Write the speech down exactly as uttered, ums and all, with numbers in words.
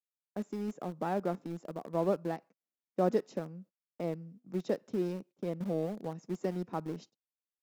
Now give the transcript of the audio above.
a series of biographies about Robert Black, Georgette Chen, and Richard Tay Tian Hoe was recently published.